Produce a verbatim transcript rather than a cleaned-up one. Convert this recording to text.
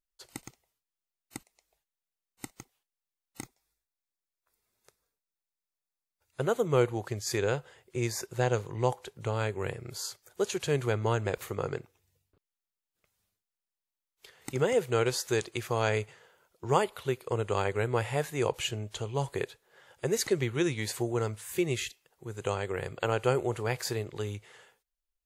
Another mode we'll consider is that of locked diagrams. Let's return to our mind map for a moment. You may have noticed that if I right-click on a diagram, I have the option to lock it. And this can be really useful when I'm finished with the diagram and I don't want to accidentally